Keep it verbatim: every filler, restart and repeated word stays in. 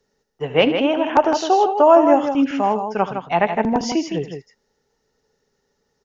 De wenkeamer hat in soad deiluchting fol troch in erker mei sydrút.